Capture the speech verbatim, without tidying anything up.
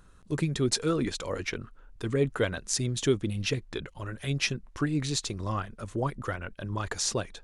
Looking to its earliest origin, the red granite seems to have been injected on an ancient pre-existing line of white granite and mica slate.